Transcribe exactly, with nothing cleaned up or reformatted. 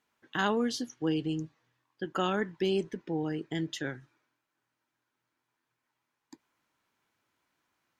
After hours of waiting, the guard bade the boy enter.